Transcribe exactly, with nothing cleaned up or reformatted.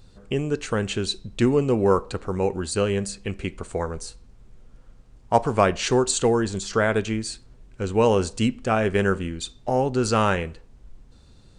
in the trenches doing the work to promote resilience and peak performance. I'll provide short stories and strategies, as well as deep dive interviews, all designed